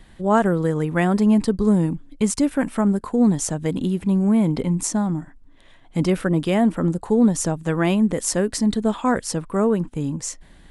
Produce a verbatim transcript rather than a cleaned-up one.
Water lily rounding into bloom is different from the coolness of an evening wind in summer, and different again from the coolness of the rain that soaks into the hearts of growing things.